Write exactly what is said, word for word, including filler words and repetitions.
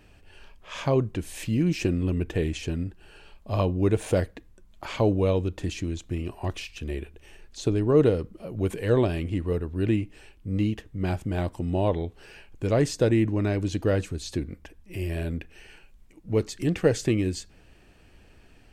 how diffusion limitation uh, would affect how well the tissue is being oxygenated. So they wrote a, with Erlang, he wrote a really neat mathematical model that I studied when I was a graduate student. And what's interesting is